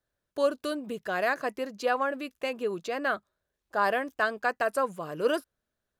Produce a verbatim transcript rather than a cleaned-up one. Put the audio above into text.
परतून भिकाऱ्यांखातीर जेवण विकतें घेवचें ना कारण तांकां ताचो वालोरच